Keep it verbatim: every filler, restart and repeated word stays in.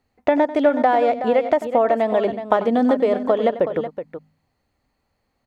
പട്ടണത്തിലുണ്ടായ ഇരട്ട സ്ഫോടനങ്ങളിൽ പതിനൊന്ന് പേർ കൊല്ലപ്പെട്ടു.